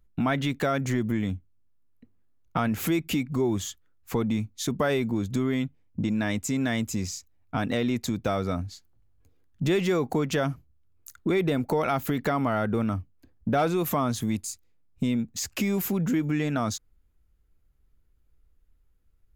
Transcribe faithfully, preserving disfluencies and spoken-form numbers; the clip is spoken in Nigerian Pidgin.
magical dribbling, and free-kick goals for the Super Eagles during the nineteen nineties and early two thousands. J J Okocha, wey dem call African Maradona, dazzle fans with him skillful dribbling and